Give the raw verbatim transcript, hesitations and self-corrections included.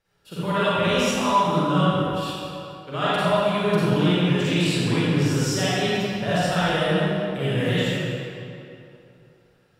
So Cornell, based on the numbers, could I talk you into believing that Jason Witten is the second best tight end in the history?